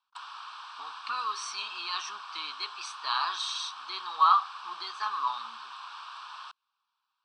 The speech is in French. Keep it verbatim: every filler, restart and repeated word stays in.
On peut aussi y ajouter des pistaches, des noix ou des amandes.